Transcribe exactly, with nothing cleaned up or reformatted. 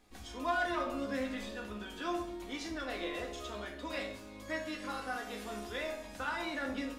주말에 업로드해주시는 분들 중 이십 명에게 추첨을 통해 패티 타와타나키 선수의 사인이 담긴